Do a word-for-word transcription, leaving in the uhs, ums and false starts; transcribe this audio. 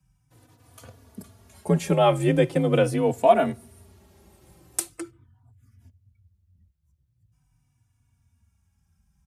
Continuar a vida aqui no Brasil ou fora?